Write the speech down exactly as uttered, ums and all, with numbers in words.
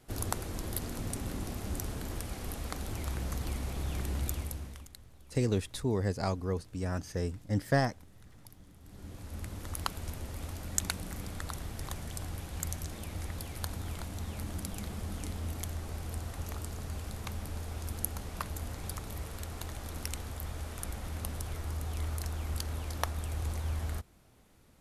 Taylor's tour has outgrossed Beyonce. In fact,